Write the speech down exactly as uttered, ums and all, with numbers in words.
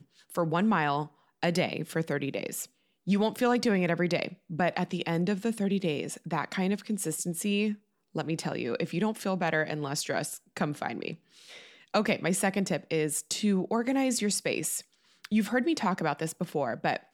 for one mile a day for thirty days. You won't feel like doing it every day, but at the end of the thirty days, that kind of consistency, let me tell you, if you don't feel better and less stressed, come find me. Okay, my second tip is to organize your space. You've heard me talk about this before, but